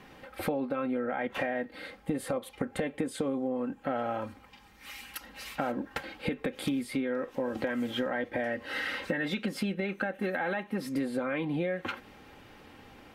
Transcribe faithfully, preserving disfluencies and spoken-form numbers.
fold down your iPad. This helps protect it so it won't uh, uh, hit the keys here or damage your iPad. And as you can see, they've got the, I like this design here.